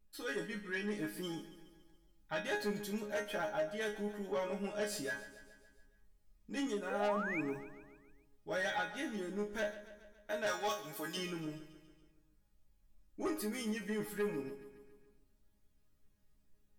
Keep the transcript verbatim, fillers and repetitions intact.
so ye bibire ne efin ade tuntum atwa ade kukuwa no ho ahyia ne nyinaa mu no waya ade mienu pɛ ana ɛwɔ mfoni no mu wontumi nyi bi mfiri mu